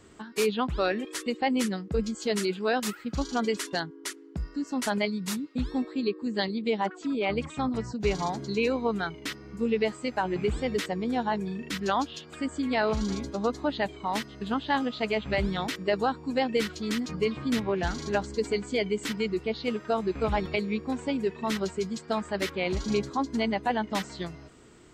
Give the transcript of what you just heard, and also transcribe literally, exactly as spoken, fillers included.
Et Jean-Paul, Stéphane et Non, auditionnent les joueurs du tripot clandestin. Tous ont un alibi, y compris les cousins Liberati et Alexandre Soubeyran, Léo Romain. Bouleversé par le décès de sa meilleure amie, Blanche, Cécilia Ornu, reproche à Franck, Jean-Charles Chagache-Bagnan, d'avoir couvert Delphine, Delphine Rollin, lorsque celle-ci a décidé de cacher le corps de Coralie. Elle lui conseille de prendre ses distances avec elle, mais Franck n'a pas l'intention.